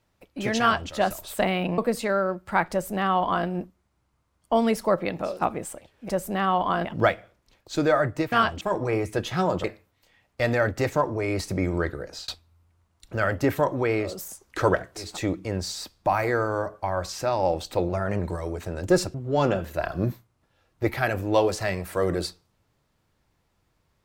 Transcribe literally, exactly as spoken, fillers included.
You're not just ourselves. saying, focus your practice now on only scorpion pose, obviously. Just now on... Yeah. Right. So there are different, not, different ways to challenge it. And there are different ways to be rigorous. There are different ways, pose. correct, is to inspire ourselves to learn and grow within the discipline. One of them, the kind of lowest hanging fruit is